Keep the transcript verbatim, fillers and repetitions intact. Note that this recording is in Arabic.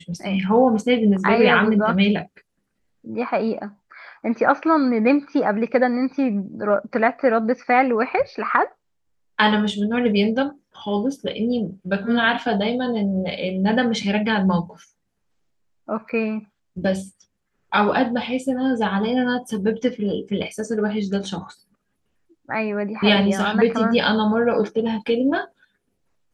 مش مثالي، هو مثالي بالنسبة له يا ايوه عم انت بالظبط. مالك. دي حقيقة. انتي اصلا ندمتي قبل كده ان انتي ر- طلعتي ردة فعل وحش لحد؟ انا مش من النوع اللي بيندم خالص، لاني بكون مم. عارفة دايما ان الندم مش هيرجع الموقف. اوكي. بس اوقات بحس ان انا زعلانة ان انا اتسببت في, ال... في الاحساس الوحش ده لشخص. ايوه دي يعني حقيقة، انا صاحبتي كمان. دي انا مرة قلت لها كلمة